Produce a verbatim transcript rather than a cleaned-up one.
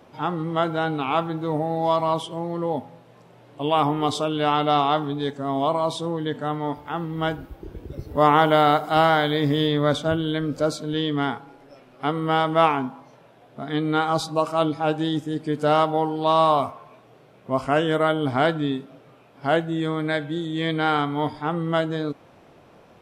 محمدًا عبده ورسوله. اللهم صل على عبدك ورسولك محمد وعلى آله وسلم تسليما. أما بعد، فإن أصدق الحديث كتاب الله، وخير الهدي هدي نبينا محمد